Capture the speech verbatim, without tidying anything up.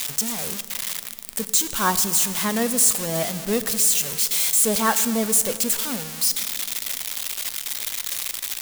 Today, the two parties from Hanover Square and Berkeley Street set out from their respective homes.